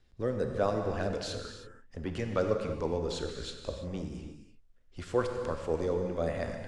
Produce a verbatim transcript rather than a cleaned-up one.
Learn that valuable habit, sir, and begin by looking below the surface of me. He forced the portfolio into my hand.